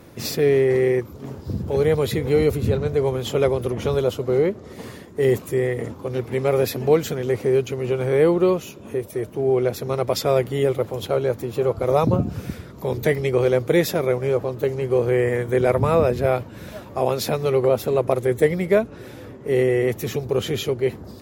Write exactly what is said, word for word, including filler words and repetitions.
Se, podríamos decir que hoy oficialmente comenzó la construcción de la S O P B, este, con el primer desembolso en el eje de ocho millones de euros. Este, estuvo la semana pasada aquí el responsable de Astilleros Cardama, con técnicos de la empresa, reunidos con técnicos de, de la Armada, ya avanzando en lo que va a ser la parte técnica. Eh, este es un proceso que es